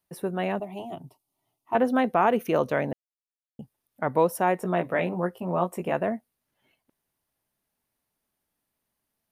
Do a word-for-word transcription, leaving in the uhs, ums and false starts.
this with my other hand? How does my body feel during the day? Are both sides of my brain working well together?